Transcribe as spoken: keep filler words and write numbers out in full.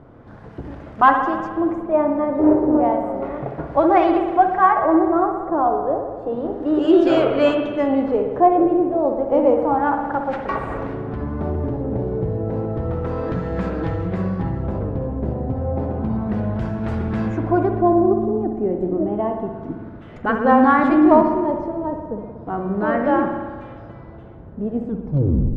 Bahçeye çıkmak isteyenler buyursun gelsin. Ona Elif bakar, onun az kaldı şeyi. Bir İyice şey, renk dönecek. Karamelize olacak. Evet. Sonra kapatırız. Şu koca tombulu kim yapıyor acaba? Merak ettim. Bak bunlar bir olsun, açılmasın. Bak bunlar da birisi